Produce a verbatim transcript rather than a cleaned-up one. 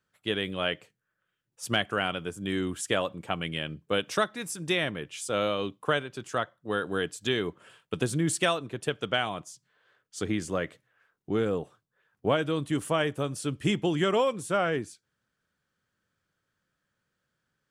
getting like smacked around and this new skeleton coming in. But Truck did some damage, so credit to Truck where, where it's due. But this new skeleton could tip the balance. So he's like, well, why don't you fight on some people your own size?